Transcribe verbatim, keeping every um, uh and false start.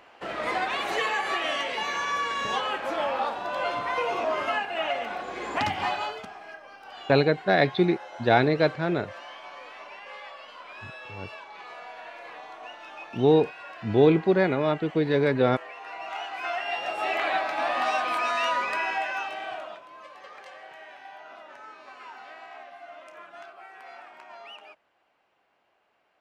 Calcutta actually जाने का था ना। वो बोलपुर है ना, वहाँ पे कोई जगह जहाँ